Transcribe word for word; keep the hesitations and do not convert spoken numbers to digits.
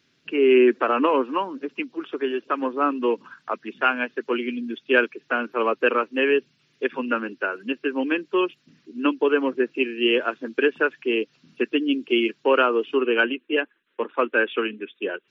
que para nós, non, este impulso que lle estamos dando a Pisán, a este polígono industrial que está en Salvaterras Neves, é fundamental. Nestes momentos non podemos decirlle ás empresas que se teñen que ir fora do sur de Galicia por falta de solo industrial.